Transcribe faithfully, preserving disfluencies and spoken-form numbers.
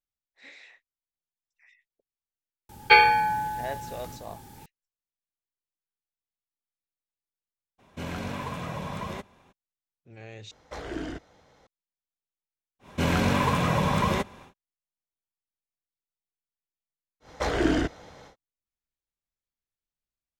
هات سؤال صعب. ماشي.